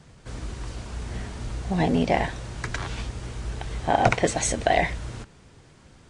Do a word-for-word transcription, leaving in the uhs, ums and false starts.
Oh, I need a, a possessive there.